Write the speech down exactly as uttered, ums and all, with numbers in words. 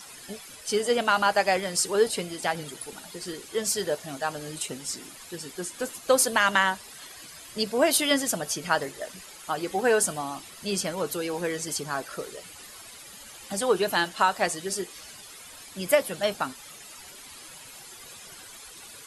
其实这些妈妈大概认识，我是全职家庭主妇嘛，就是认识的朋友大部分都是全职，就是都是都都是妈妈，你不会去认识什么其他的人啊，也不会有什么。你以前如果做业务会认识其他的客人，可是我觉得反正 podcast 就是你在准备访。